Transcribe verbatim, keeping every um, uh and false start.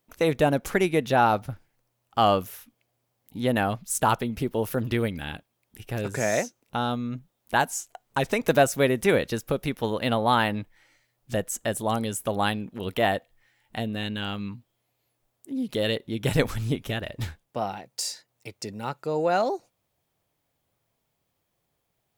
they've done a pretty good job of, you know, stopping people from doing that. Because okay. um, that's, I think, the best way to do it. Just put people in a line that's as long as the line will get. And then um, you get it. You get it when you get it. But it did not go well?